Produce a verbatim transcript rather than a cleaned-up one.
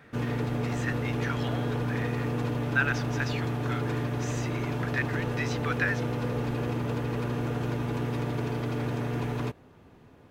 Des années durant, on a la sensation que c'est peut-être l'une des hypothèses.